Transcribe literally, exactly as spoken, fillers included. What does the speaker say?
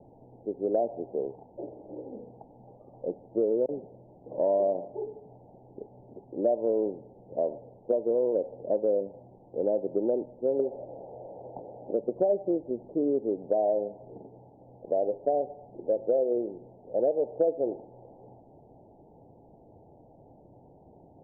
physiological experience or levels of struggle at other, in other dimensions. But the crisis is created by, by the fact that there is an ever-present